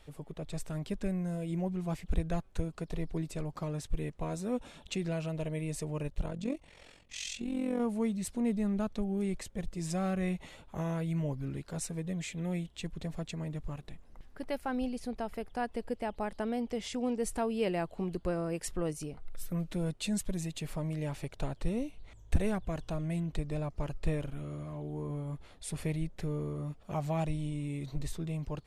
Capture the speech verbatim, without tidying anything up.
A făcut această anchetă, în imobil va fi predat către poliția locală spre pază, cei de la jandarmerie se vor retrage și voi dispune de îndată o expertizare a imobilului, ca să vedem și noi ce putem face mai departe. Câte familii sunt afectate, câte apartamente și unde stau ele acum după explozie? Sunt cincisprezece familii afectate. Trei apartamente de la parter uh, au uh, suferit uh, avarii destul de importante.